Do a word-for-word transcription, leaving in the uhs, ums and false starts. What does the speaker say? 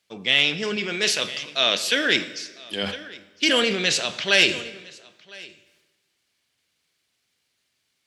no game. He don't even miss a uh, series. Yeah. He don't even miss a play.